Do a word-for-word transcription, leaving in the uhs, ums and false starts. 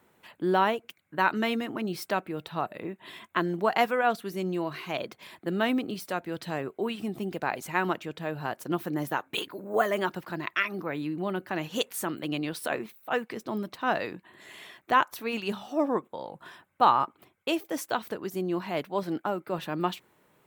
Like that moment when you stub your toe and whatever else was in your head, the moment you stub your toe, all you can think about is how much your toe hurts. And often there's that big welling up of kind of anger. You want to kind of hit something and you're so focused on the toe. That's really horrible. But if the stuff that was in your head wasn't, oh gosh, I must